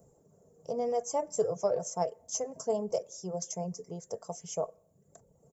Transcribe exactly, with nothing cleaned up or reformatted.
In an attempt to avoid a fight, Chen claimed that he was trying to leave the coffee shop.